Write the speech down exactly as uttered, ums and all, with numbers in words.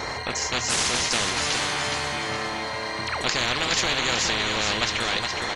That's, that's, that's dumb. Okay, I don't know which way to go, so you, uh, left or right, left or right.